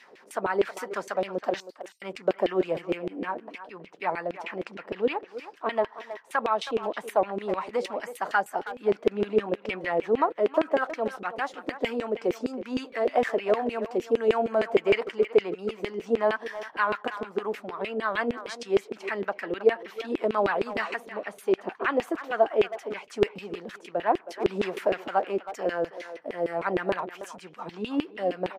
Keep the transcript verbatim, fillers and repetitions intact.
سبعة آلاف وستة وسبعين مترشح امتحانات البكالوريا، هذا نحكيو بالطبيعة على امتحانات البكالوريا. عندنا سبعة وعشرين مؤسسة عمومية وإحدى عشرة مؤسسة خاصة ينتميوا لهم الكاملة هذوما. تنطلق يوم سبعة عشر وتنتهي يوم ثلاثين بآخر يوم يوم ثلاثين، ويوم تدارك للتلاميذ الذين أعاقتهم ظروف معينة عن اجتياز امتحان البكالوريا في مواعيدها حسب مؤسساتها. عندنا ست فضاءات لاحتواء هذه الاختبارات، واللي هي فضاءات عندنا ملعب في سيدي بوعلي، ملعب